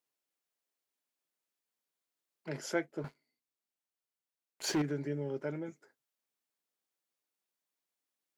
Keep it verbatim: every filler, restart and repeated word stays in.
Exacto. Sí, te entiendo totalmente.